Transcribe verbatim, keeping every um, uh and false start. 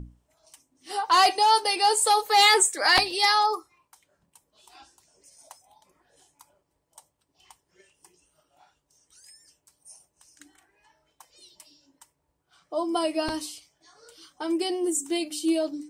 I know, they go so fast, right, yo? Oh my gosh. I'm getting this big shield.